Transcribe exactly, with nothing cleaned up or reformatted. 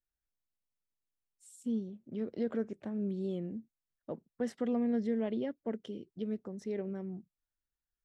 Sí, yo, yo creo que también, o pues por lo menos yo lo haría porque yo me considero una